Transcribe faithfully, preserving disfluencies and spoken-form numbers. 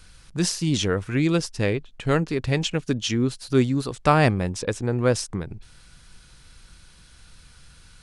This seizure of real estate turned the attention of the Jews to the use of diamonds as an investment.